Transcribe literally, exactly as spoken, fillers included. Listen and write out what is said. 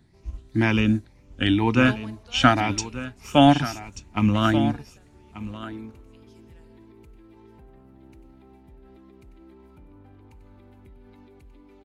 melyn, aelodau, siarad, ffordd, ymlaen, ymlaen.